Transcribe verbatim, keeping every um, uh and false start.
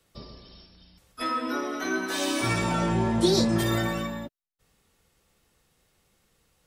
Deek.